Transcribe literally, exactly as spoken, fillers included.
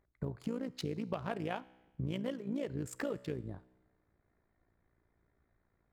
Tokyo ᱨᱮ cherry ᱵᱟᱦᱟ ᱨᱮᱭᱟᱜ ᱧᱮᱱᱮᱞ ᱤᱧᱮ ᱨᱟᱹᱥᱠᱟᱹ ᱦᱚᱪᱚᱧᱟ।